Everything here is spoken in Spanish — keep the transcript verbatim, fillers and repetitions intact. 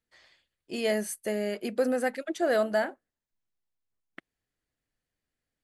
Y este, y pues me saqué mucho de onda